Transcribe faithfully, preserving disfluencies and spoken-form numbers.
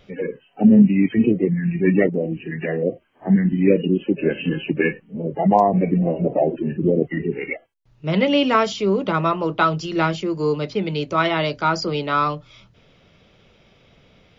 M N D သင်္ကေတနဲ့လည်းရောက်သွားပြီဆိုရင်ကြတော့ M N D ကသူတို့စစ်ပြရှိရှိပဲဘာမှမတင်တော့မပေါ့သူတို့လည်းပြီးတယ်ကြမန္တလေးလာရှိုးဒါမှမဟုတ်တောင်ကြီးလာရှိုးကိုမဖြစ်မနေသွားရတဲ့ကားဆိုရင်တော့